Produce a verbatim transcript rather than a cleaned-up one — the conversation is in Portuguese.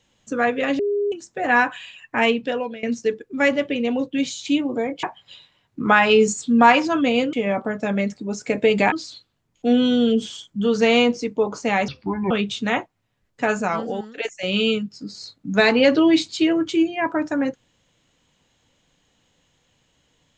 você vai viajar, tem que esperar aí pelo menos, vai depender muito do estilo, né? Mas mais ou menos o apartamento que você quer pegar, uns duzentos e poucos reais por noite, né? Casal, uhum. ou trezentos, varia do estilo de apartamento.